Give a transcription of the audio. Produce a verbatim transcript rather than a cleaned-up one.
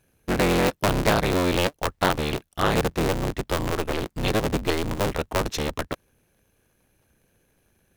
ഇടയിലെ ഒന്റാറിയോയിലെ ഒട്ടാവയിൽ ആയിരത്തി എണ്ണൂറ്റി തൊണ്ണൂറുകളിൽ നിരവധി ഗെയിമുകൾ റെക്കോർഡ് ചെയ്യപ്പെട്ടു.